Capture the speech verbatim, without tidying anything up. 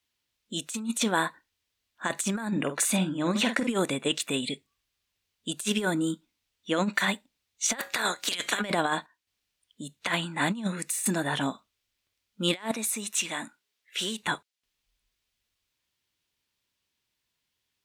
いちにちははちまんろくせんよんひゃくびょうでできている。いちびょうによんかいシャッターを切るカメラは一体何を映すのだろう。ミラーレス一眼フィート。